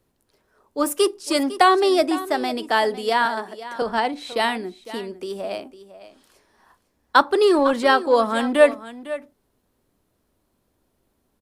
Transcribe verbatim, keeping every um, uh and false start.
उसकी चिंता में यदि समय निकाल दिया तो हर क्षण कीमती है। अपनी ऊर्जा को हंड्रेड